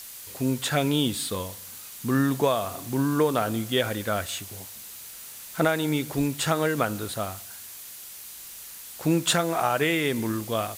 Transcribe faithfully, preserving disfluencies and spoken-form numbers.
궁창이 있어 물과 물로 나뉘게 하리라 하시고, 하나님이 궁창을 만드사 궁창 아래의 물과